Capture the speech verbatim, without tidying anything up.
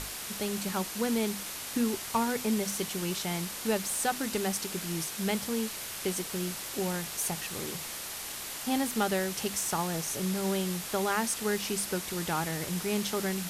thing to help women who are in this situation, who have suffered domestic abuse mentally, physically, or sexually. Hannah's mother takes solace in knowing the last words she spoke to her daughter and grandchildren